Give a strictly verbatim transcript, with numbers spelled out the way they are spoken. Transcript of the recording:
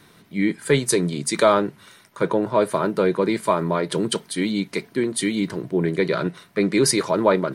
與非正義之間。佢公開反對嗰啲販賣種族主義、極端主義同叛亂嘅人，並表示捍衛民